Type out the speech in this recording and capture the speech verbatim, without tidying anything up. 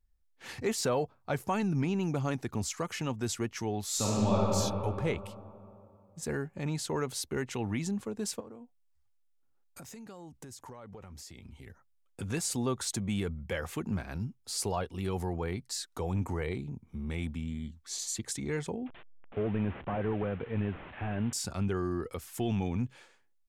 If so, I find the meaning behind the construction of this ritual somewhat opaque. Is there any sort of spiritual reason for this photo? I think I'll describe what I'm seeing here. This looks to be a barefoot man, slightly overweight, going gray, maybe sixty years old, holding a spider web in his hands under a full moon.